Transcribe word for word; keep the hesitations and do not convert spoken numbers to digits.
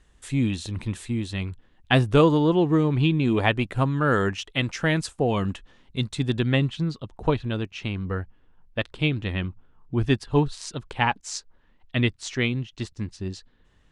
fused and confusing, as though the little room he knew had become merged and transformed into the dimensions of quite another chamber that came to him with its hosts of cats and its strange distances.